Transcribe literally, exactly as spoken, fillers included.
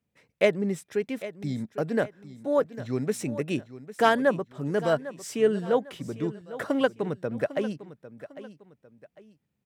administrative team ꯑꯗꯨꯅ ꯄꯣꯠ ꯌꯣꯟꯕꯁꯤꯡꯗꯒꯤ ꯀꯥꯟꯅꯕ ꯐꯪꯅꯕ ꯁꯦꯜ ꯂꯧꯈꯤꯕꯗꯨ ꯈꯪꯂꯛꯄ ꯃꯇꯝꯗ ꯑꯩ